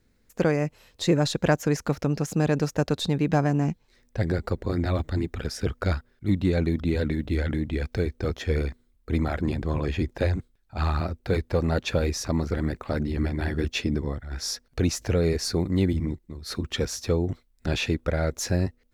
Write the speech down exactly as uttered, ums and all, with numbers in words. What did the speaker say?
nástroje, či je vaše pracovisko v tomto smere dostatočne vybavené? Tak ako povedala pani profesorka, ľudia, ľudia, ľudia, ľudia, to je to, čo je primárne dôležité. A to je to, na čo aj samozrejme kladieme najväčší dôraz. Prístroje sú nevyhnutnou súčasťou našej práce.